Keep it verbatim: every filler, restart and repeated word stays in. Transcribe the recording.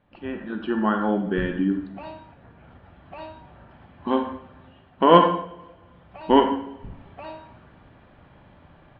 Can't enter my home, Bandu. Huh? Huh? Huh?